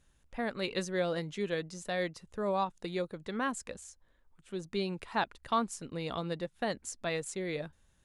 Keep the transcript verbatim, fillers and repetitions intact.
Apparently Israel and Judah desired to throw off the yoke of Damascus, which was being kept constantly on the defense by Assyria.